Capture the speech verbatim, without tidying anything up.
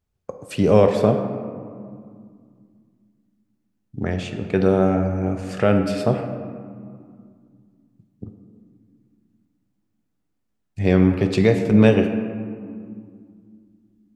في ار صح؟ ماشي يبقى كده. فريند صح؟ هي ما كانتش جايه في دماغي.